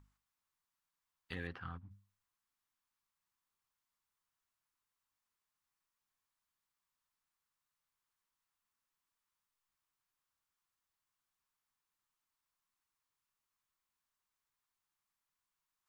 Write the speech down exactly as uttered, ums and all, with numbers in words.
Evet abi.